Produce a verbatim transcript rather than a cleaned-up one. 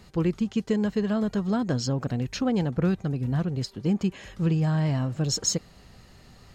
Политиките на федералната влада за ограничување на бројот на меѓународни студенти влијаеа врз се